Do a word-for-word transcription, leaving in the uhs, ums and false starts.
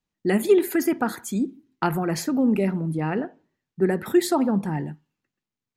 La ville faisait partie, avant la Seconde Guerre mondiale, de la Prusse orientale.